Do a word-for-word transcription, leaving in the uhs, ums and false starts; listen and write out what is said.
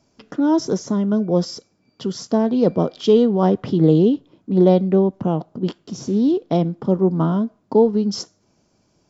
class assignment was to study about J Y Pillay Milenko Prvacki and Perumal